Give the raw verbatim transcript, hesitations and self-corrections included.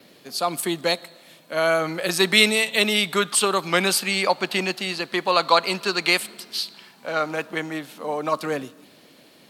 some feedback. Um, has there been any good sort of ministry opportunities that people have got into the gifts um, that when we've, or not really?